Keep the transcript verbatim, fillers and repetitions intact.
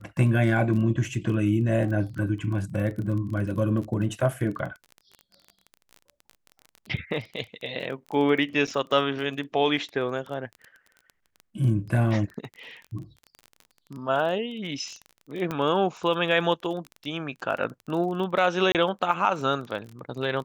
tem ganhado muitos títulos aí, né, nas, nas últimas décadas, mas agora o meu Corinthians tá feio, cara. É, o Corinthians só tá vivendo de Paulistão, né, cara? Então, Mas, meu irmão, o Flamengo aí montou um time, cara. No, no Brasileirão tá arrasando, velho. No Brasileirão